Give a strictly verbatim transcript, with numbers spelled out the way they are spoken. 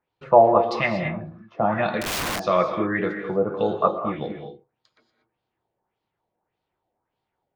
Fall of Tang, China again saw a period of political upheaval.